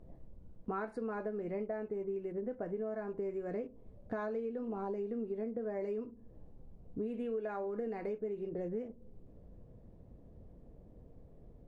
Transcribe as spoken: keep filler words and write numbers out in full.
March மாதம் இரண்டாம் தேதியிலிருந்து பதினோராம் தேதி வரை காலையிலும் மாலையிலும் இரண்டு வேளையும் வீதி உலாவோடு நடைபெறுகின்றது.